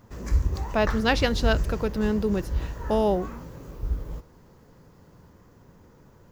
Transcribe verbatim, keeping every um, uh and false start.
Поэтому, знаешь, я начала в какой-то момент думать: оу,